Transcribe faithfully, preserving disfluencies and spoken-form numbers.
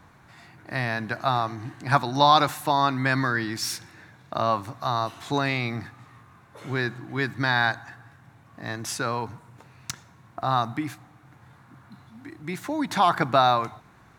and um, have a lot of fond memories of uh, playing with with Matt. And so, uh, be, before we talk about